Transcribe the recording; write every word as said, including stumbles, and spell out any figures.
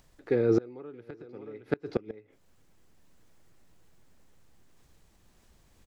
زي المرة اللي فاتت ولا ايه؟